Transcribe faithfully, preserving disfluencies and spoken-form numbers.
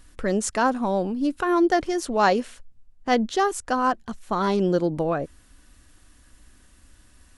Prince got home, he found that his wife had just got a fine little boy.